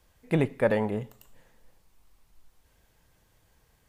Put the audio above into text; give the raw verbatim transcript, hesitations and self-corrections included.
Click करेंगे।